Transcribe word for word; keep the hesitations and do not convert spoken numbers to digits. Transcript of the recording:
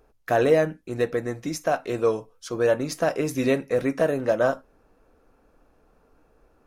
kalean independentista edo soberanista ez diren herritarrengana